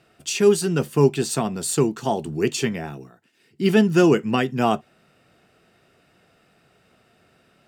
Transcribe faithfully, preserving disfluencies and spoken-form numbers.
chosen to focus on the so-called witching hour, even though it might not